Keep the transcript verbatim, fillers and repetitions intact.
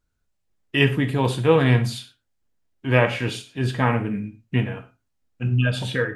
If we kill civilians, that's just is kind of an, you know, a necessary